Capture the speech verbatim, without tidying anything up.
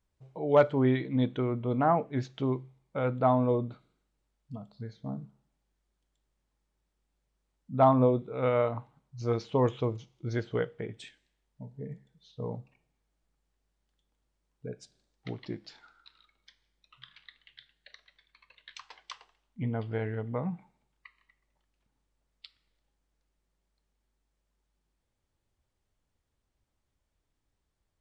what we need to do now is to uh, download, not this one, download uh, the source of this web page. Okay, so let's put it in a variable.